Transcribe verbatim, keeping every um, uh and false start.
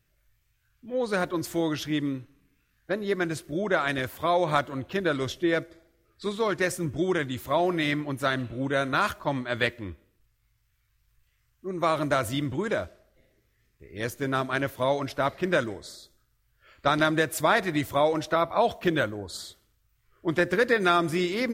Mose hat uns vorgeschrieben, wenn jemandes Bruder eine Frau hat und kinderlos stirbt, so soll dessen Bruder die Frau nehmen und seinem Bruder Nachkommen erwecken. Nun waren da sieben Brüder. Der erste nahm eine Frau und starb kinderlos. Dann nahm der zweite die Frau und starb auch kinderlos. Und der dritte nahm sie eben